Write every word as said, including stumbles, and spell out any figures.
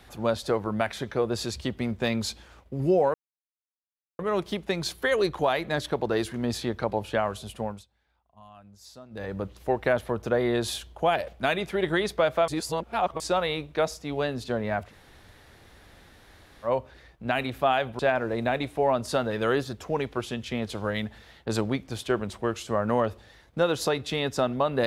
West over Mexico. This is keeping things warm. It'll keep things fairly quiet next couple days. We may see a couple of showers and storms on Sunday, but the forecast for today is quiet. ninety-three degrees by five. Sunny, gusty winds during the afternoon. ninety-five Saturday, ninety-four on Sunday. There is a twenty percent chance of rain as a weak disturbance works to our north. Another slight chance on Monday.